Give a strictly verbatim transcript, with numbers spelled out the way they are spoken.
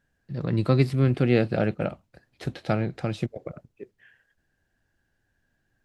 だからにかげつぶんとりあえずあるから、ちょっと楽楽しもうかなって。